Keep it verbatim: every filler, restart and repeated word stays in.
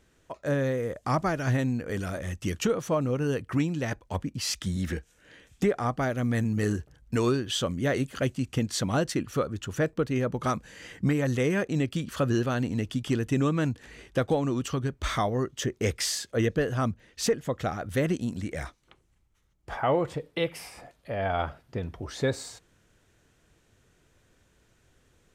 øh, arbejder han, eller er direktør for noget, der hedder Green Lab oppe i Skive. Det arbejder man med noget, som jeg ikke rigtig kendte så meget til, før vi tog fat på det her program, med at lagre energi fra vedvarende energikilder. Det er noget, man, der går under udtrykket Power to X, og jeg bad ham selv forklare, hvad det egentlig er. Power to X er den proces,